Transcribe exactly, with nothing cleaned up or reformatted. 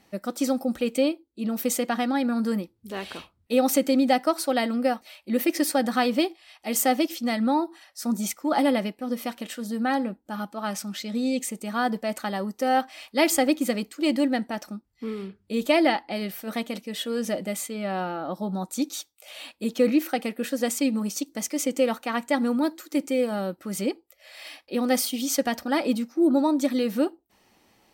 Quand ils ont complété, ils l'ont fait séparément et me l'ont donné. D'accord. Et on s'était mis d'accord sur la longueur. Et le fait que ce soit drivé, elle savait que finalement, son discours, elle, elle avait peur de faire quelque chose de mal par rapport à son chéri, et cetera, de ne pas être à la hauteur. Là, elle savait qu'ils avaient tous les deux le même patron. Mmh. Et qu'elle, elle ferait quelque chose d'assez euh, romantique et que lui ferait quelque chose d'assez humoristique parce que c'était leur caractère. Mais au moins, tout était euh, posé. Et on a suivi ce patron-là. Et du coup, au moment de dire les vœux,